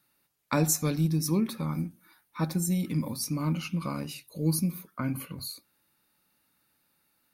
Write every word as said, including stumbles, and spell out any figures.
Als valide Sultan hatte sie im Osmanischen Reich großen Einfluss.